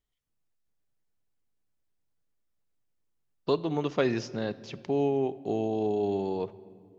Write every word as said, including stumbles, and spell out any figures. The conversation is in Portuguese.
Todo mundo faz isso, né? Tipo o.